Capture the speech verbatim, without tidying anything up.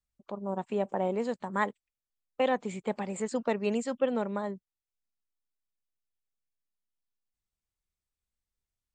pornografía, para él eso está mal, pero a ti sí te parece súper bien y súper normal.